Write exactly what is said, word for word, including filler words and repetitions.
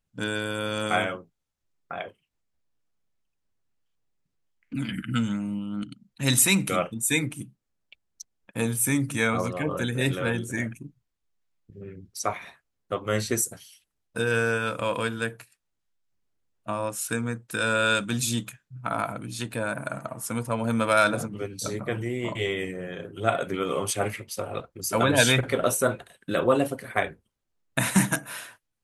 آه، حاول حاول. هلسنكي جرب. هلسنكي هلسنكي يا حول ولا ذكرت قوة الهي في إلا بالله. هلسنكي. مم، صح. طب ماشي اسأل. آه، اقول لك عاصمة آه، بلجيكا. آه، بلجيكا عاصمتها مهمة بقى لا لازم بلجيكا تعرفها. دي، لا دي ببقى مش عارفها بصراحة، لا. بس أنا أولها مش ب. فاكر أصلا، لا ولا فاكر حاجة.